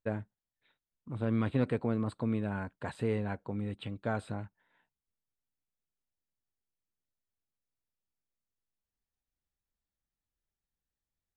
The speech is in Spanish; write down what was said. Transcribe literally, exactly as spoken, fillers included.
sea, o sea, me imagino que comes más comida casera, comida hecha en casa.